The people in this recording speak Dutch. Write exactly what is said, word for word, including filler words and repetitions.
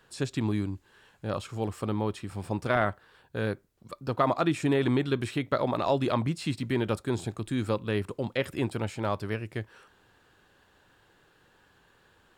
zestien miljoen uh, als gevolg van de motie van Van Tra. Uh, er kwamen additionele middelen beschikbaar om aan al die ambities die binnen dat kunst- en cultuurveld leefden, om echt internationaal te werken.